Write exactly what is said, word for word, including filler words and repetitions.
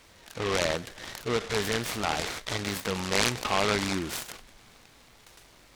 Red represents life and is the main color used.